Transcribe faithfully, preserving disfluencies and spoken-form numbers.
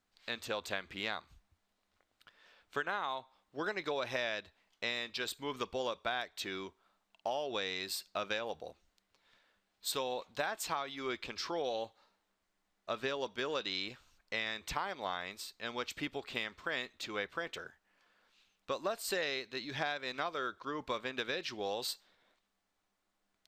until ten p m For now, we're going to go ahead and just move the bullet back to always available. So that's how you would control availability and timelines in which people can print to a printer. But let's say that you have another group of individuals